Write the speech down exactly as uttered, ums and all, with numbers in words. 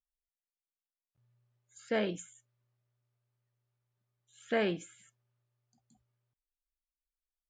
seis, seis.